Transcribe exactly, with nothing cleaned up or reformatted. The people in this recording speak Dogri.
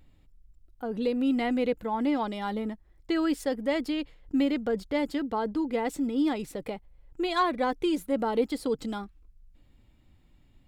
अगले म्हीनै मेरे परौह्ने औने आह्‌ले न, ते होई सकदा ऐ जे मेरे बजटै च बाद्धू गैस नेईं आई सकै। में हर राती इसदे बारे च सोचनां।